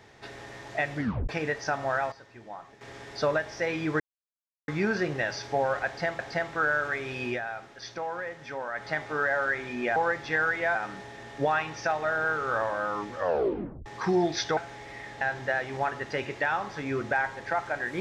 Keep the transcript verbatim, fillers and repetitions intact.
and relocate it somewhere else if you wanted. So let's say you were using this for a, temp a temporary uh, storage or a temporary uh, storage area, um, wine cellar or, or cool store, and uh, you wanted to take it down, so you would back the truck underneath